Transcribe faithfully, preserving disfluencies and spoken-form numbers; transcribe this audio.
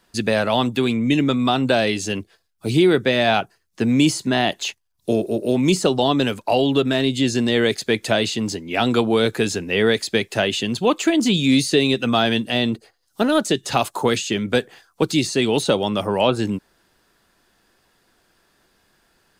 about I'm doing minimum Mondays, and I hear about the mismatch or, or, or misalignment of older managers and their expectations and younger workers and their expectations. What trends are you seeing at the moment? And I know it's a tough question, but what do you see also on the horizon?